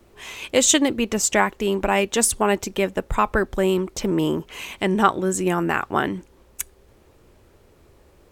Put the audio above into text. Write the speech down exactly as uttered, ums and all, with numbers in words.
It shouldn't be distracting, but I just wanted to give the proper blame to me and not Lizzie on that one.